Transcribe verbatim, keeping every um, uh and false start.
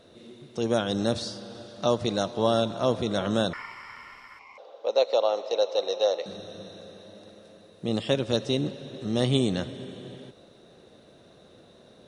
طباع النفس أو في الأقوال أو في الأعمال. وذكر أمثلة لذلك من حرفة مهينة